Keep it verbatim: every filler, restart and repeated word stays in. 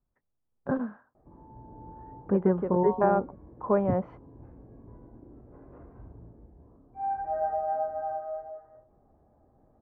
Pois eu que vou... você já conhece.